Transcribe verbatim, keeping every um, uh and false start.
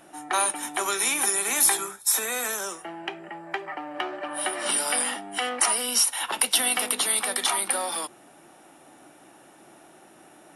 I don't believe that it's true till your taste. I could drink, I could drink, I could drink, oh.